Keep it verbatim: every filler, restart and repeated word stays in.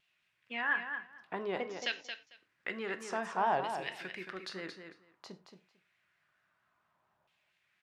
Yeah. And yet, it's, so, so, and yet it's so hard, hard for people to, to, to, to